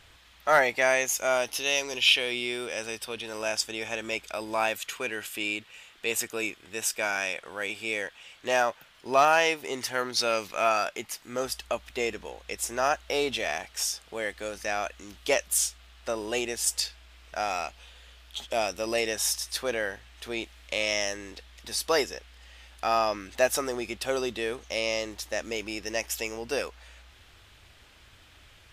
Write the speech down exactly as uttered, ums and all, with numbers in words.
Alright guys, uh, today I'm going to show you, as I told you in the last video, how to make a live Twitter feed. Basically this guy right here. Now, live in terms of uh, it's most updatable. It's not Ajax, where it goes out and gets the latest uh, uh, the latest Twitter tweet and displays it. Um, that's something we could totally do, and that may be the next thing we'll do.